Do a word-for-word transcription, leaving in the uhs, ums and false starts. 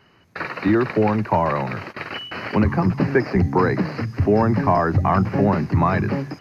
Dear foreign car owner, when it comes to fixing brakes, foreign cars aren't foreign to Midas.